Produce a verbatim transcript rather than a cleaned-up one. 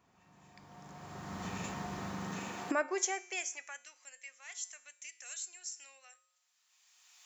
могучая песню по духу напевать чтобы ты тоже не уснула